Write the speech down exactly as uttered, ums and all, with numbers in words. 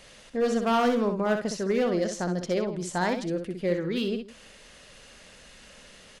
There is a volume of Marcus Aurelius on the table beside you if you care to read.